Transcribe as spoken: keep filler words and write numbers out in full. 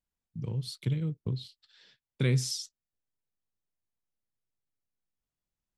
Dos, creo, dos, tres.